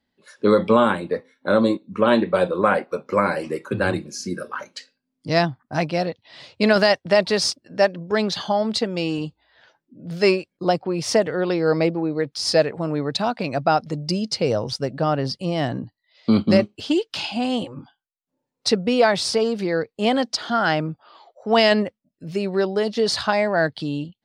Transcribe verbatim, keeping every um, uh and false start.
They were blind. I don't mean blinded by the light, but blind. They could not even see the light. Yeah, I get it. You know, that that just that brings home to me the, like we said earlier, or maybe we were said it when we were talking about the details that God is in, mm-hmm. that he came to be our Savior in a time when the religious hierarchy